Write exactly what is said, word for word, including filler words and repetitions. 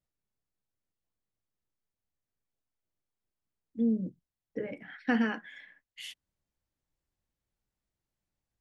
嗯，对，哈哈。